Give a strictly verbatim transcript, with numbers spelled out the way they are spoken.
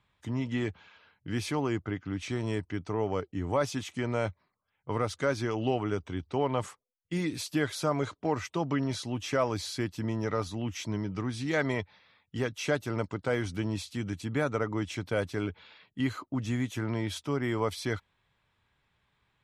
книги «Веселые приключения Петрова и Васечкина», в рассказе «Ловля тритонов», и с тех самых пор, что бы ни случалось с этими неразлучными друзьями, я тщательно пытаюсь донести до тебя, дорогой читатель, их удивительные истории во всех